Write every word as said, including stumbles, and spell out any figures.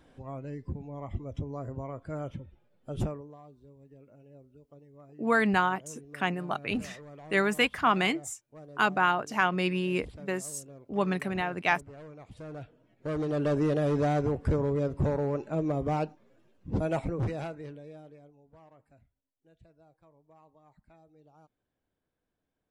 were not kind and loving. There was a comment about how maybe this woman coming out of the gas